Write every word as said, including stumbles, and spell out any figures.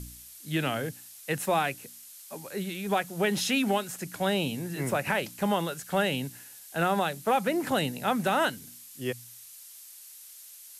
you know, it's like, you, like when she wants to clean, it's mm. like, hey, come on, let's clean. And I'm like, but I've been cleaning. I'm done. Yeah.